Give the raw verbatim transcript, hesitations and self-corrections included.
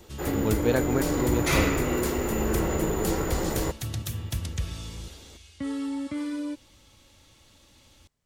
volver a comer todo mi asado.